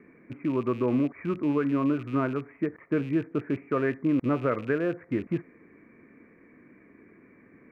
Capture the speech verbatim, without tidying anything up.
Wróciło do domu. Wśród uwolnionych znalazł się czterdziestosześcioletni Nazar Delecki.